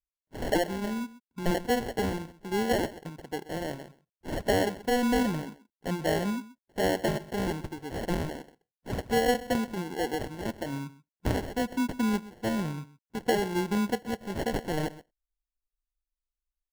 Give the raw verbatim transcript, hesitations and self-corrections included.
Suddenly, metal fins flew up into the air, stared for a moment, and then stared back down to the center. Square thinking there was nothing. Let's listen to Miss Stone, before leaving the professor.